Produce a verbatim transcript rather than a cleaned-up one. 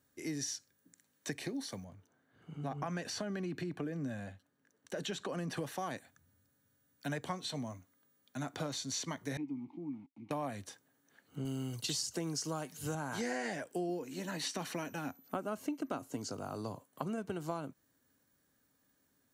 is to kill someone. Mm. Like, I met so many people in there that had just gotten into a fight and they punched someone and that person smacked their head on the corner and died. Mm, just things like that. Yeah, or, you know, stuff like that. I, I think about things like that a lot. I've never been a violent